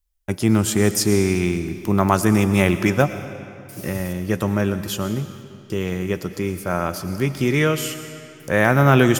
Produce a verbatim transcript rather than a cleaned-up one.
ανακοίνωση έτσι που να μας δίνει μια ελπίδα ε, για το μέλλον της Sony και για το τι θα συμβεί. Κυρίως, ε, αν αναλογιστούμε